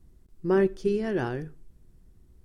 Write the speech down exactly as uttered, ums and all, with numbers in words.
markerar